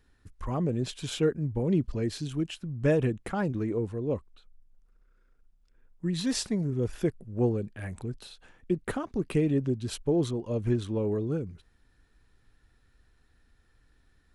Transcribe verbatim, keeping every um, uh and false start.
gave prominence to certain bony places which the bed had kindly overlooked. Resisting the thick woolen anklets, it complicated the disposal of his lower limbs.